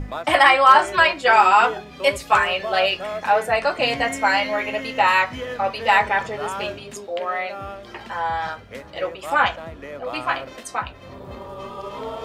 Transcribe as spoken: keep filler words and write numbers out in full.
And I lost my job. It's fine. Like, I was like, okay, that's fine. We're gonna be back. I'll be back after this baby is born. Um, it'll be fine. It'll be fine. It's fine.